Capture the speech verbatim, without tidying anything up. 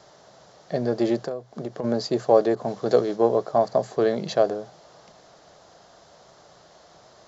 and the digital diplomacy for a day concluded with both accounts not following each other